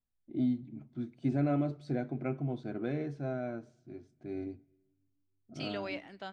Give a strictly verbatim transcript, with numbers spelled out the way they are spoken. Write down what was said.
Y pues quizá nada más pues, sería comprar como cervezas, este, Sí, lo ah, voy a, entonces